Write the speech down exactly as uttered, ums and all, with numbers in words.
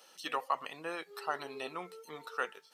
jedoch am Ende keine Nennung im Credit.